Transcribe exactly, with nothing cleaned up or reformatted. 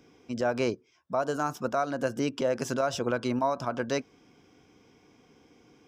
जागे। बाद अज़ां अस्पताल ने तस्दीक किया है कि सिद्धार्थ शुक्ला की मौत हार्ट अटैक